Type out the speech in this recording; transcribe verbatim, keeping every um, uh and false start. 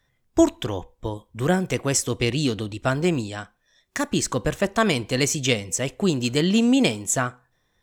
Purtroppo, durante questo periodo di pandemia, capisco perfettamente l'esigenza e quindi dell'imminenza